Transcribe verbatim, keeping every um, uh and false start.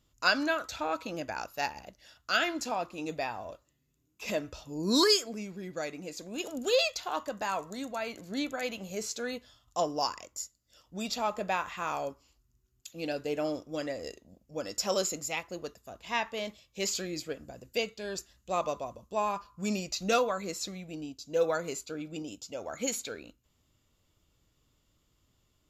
I'm not talking about that. I'm talking about completely rewriting history. We, we talk about rewrite, rewriting history a lot. We talk about how, you know, they don't want to want to tell us exactly what the fuck happened. History is written by the victors, blah, blah, blah, blah, blah. We need to know our history. We need to know our history. We need to know our history.